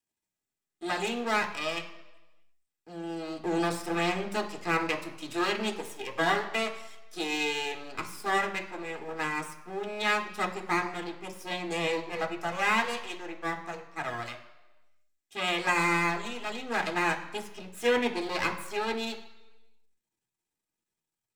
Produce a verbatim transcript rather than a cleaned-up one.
La lingua è um, uno strumento che cambia tutti i giorni, che si evolve, che assorbe come una spugna ciò che fanno le persone nel, nella vita reale e lo riporta in parole. Cioè la, la lingua è la descrizione delle azioni